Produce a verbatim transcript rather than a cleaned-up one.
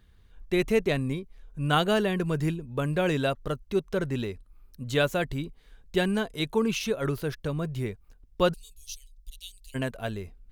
तेथे त्यांनी नागालँडमधील बंडाळीला प्रत्युत्तर दिले, ज्यासाठी त्यांना एकोणीसशे अडुसष्ट मध्ये पद्मभूषण प्रदान करण्यात आले.